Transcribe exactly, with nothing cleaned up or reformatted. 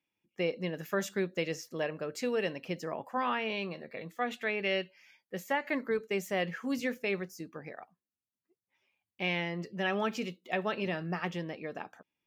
the, you know, the first group, they just let him go to it and the kids are all crying and they're getting frustrated. The second group, they said, who's your favorite superhero? And then I want you to, I want you to imagine that you're that person.